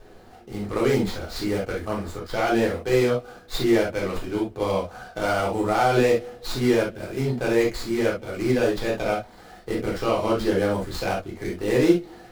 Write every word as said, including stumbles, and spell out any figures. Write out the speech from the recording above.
in provincia, sia per il fondo sociale europeo, sia per lo sviluppo eh, rurale, sia per Interreg, sia per l'I D A, eccetera, e perciò oggi abbiamo fissato i criteri